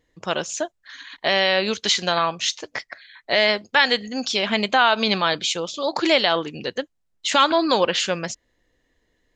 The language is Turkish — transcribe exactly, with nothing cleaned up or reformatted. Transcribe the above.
parası. Ee, yurt dışından almıştık. Ee, ben de dedim ki hani daha minimal bir şey olsun. Ukulele alayım dedim. Şu an onunla uğraşıyorum mesela.